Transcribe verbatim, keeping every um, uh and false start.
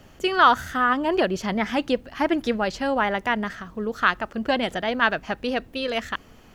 จริงเหรอคะงั้นเดี๋ยวดิฉันเนี่ยให้กิฟต์ให้เป็นกิฟต์วอเชอร์ไว้แล้วกันนะคะคุณลูกค้ากับเพื่อนๆเนี่ยจะได้มาแบบแฮปปี้แฮปปี้เลยค่ะ